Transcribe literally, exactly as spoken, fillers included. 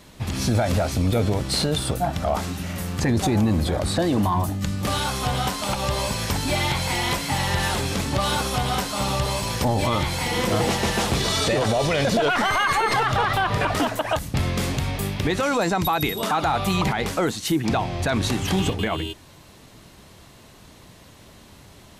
示范一下什么叫做吃笋，好吧？这个最嫩的最好吃，真的有毛。哦，嗯，有毛不能吃。每周日晚上八点，八大第一台二十七频道，詹姆士出手料理。